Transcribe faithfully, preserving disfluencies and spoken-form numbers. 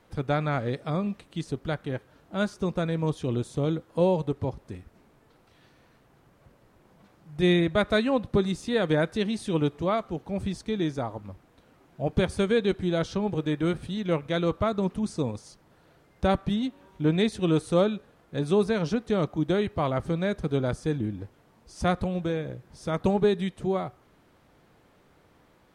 Dana et Hank qui se plaquèrent instantanément sur le sol, hors de portée. Des bataillons de policiers avaient atterri sur le toit pour confisquer les armes. On percevait depuis la chambre des deux filles leur galopade dans tous sens. Tapies, le nez sur le sol, elles osèrent jeter un coup d'œil par la fenêtre de la cellule. Ça tombait, ça tombait du toit.